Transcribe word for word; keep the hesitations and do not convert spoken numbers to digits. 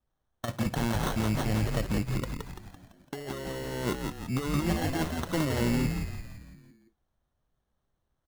aplican la ciencia en esta película. Pero yo creo que es como un